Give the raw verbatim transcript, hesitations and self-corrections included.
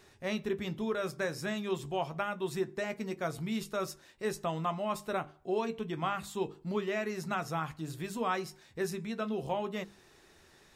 Entre pinturas, desenhos, bordados e técnicas mistas estão na mostra oito de março, Mulheres nas Artes Visuais, exibida no hall de